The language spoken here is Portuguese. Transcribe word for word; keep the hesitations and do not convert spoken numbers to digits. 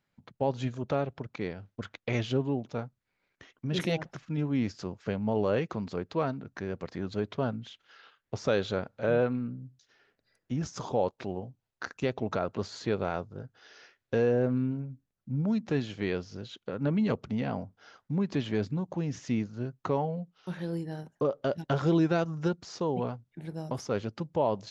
Tu podes ir votar porquê? Porque és adulta. Mas quem é que Exato. definiu isso? Foi uma lei com dezoito anos, que a partir dos dezoito anos. Ou seja, hum, esse rótulo que, que é colocado pela sociedade, hum, muitas vezes, na minha opinião, muitas vezes não coincide com A realidade. a, a- a realidade da Sim, pessoa. é Ou verdade. seja, tu podes